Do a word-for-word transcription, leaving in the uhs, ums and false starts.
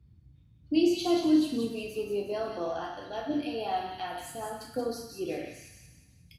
Please check which movies will be available at eleven a m at South Coast Theaters.